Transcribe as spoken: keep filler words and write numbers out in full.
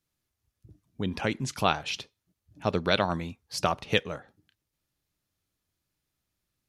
When Titans Clashed: How the Red Army Stopped Hitler.